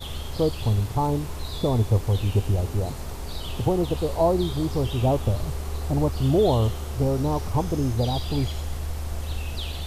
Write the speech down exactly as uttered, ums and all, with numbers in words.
search point in time, so on and so forth. You get the idea. The point is that there are these resources out there, and what's more, there are now companies that actually